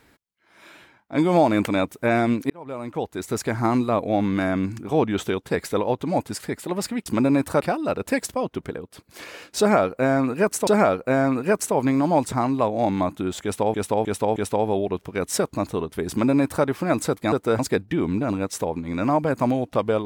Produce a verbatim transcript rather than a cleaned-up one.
God morgon internet. Um, idag blir det en kortis. Det ska handla om um, radiostyrd text eller automatisk text. Eller vad ska vi säga? Men den är kallad text på autopilot. Så här, um, rättstav- så här um, rättstavning normalt handlar om att du ska stava, stava, stava, stava ordet på rätt sätt naturligtvis. Men den är traditionellt sett ganska, ganska dum den rättstavningen. Den arbetar med ordtabeller.